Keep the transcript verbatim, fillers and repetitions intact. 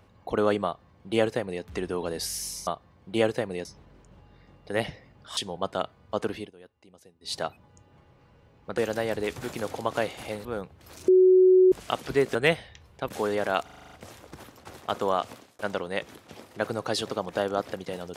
これは今、リアルタイムでやってる動画です。まあ、リアルタイムでやってでね、私もまたバトルフィールドやっていませんでした。またやらないやらで武器の細かい変分、アップデートね、多分こうやら、あとは、なんだろうね、楽の解消とかもだいぶあったみたいなので、